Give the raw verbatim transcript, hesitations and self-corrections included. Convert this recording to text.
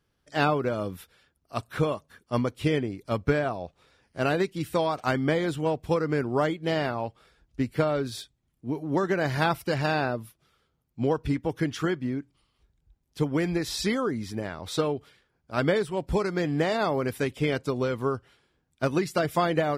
out of a Cook, a McKinney, a Bell. And I think he thought, I may as well put him in right now because we're going to have to have more people contribute to win this series now. So I may as well put him in now, and if they can't deliver, at least I find out